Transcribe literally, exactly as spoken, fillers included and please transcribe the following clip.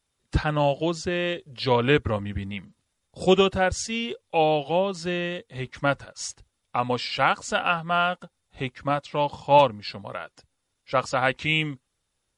تناقض جالب را می‌بینیم. خداترسی آغاز حکمت است، اما شخص احمق حکمت را خوار می‌شمارد. شخص حکیم